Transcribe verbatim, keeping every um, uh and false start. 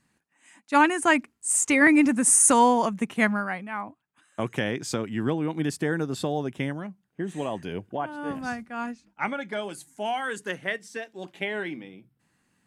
John is like staring into the soul of the camera right now. Okay, so you really want me to stare into the soul of the camera? Here's what I'll do. Watch oh this. Oh, my gosh. I'm going to go as far as the headset will carry me.